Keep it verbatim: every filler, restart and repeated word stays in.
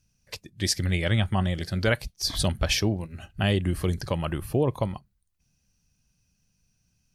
diskriminering, att man är liksom direkt som person. Nej, du får inte komma, du får komma.